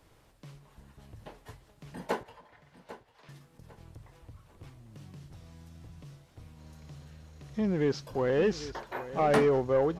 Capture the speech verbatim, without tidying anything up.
Y después, ahí eu vou